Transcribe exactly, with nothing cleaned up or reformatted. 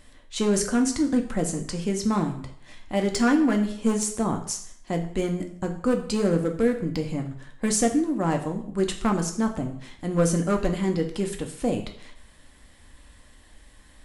She was constantly present to his mind, at a time when his thoughts had been a good deal of a burden to him. Her sudden arrival, which promised nothing, and was an open-handed gift of fate,